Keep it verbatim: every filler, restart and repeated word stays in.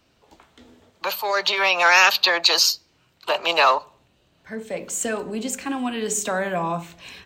before, during, or after, just let me know. Perfect. So we just kind of wanted to start it off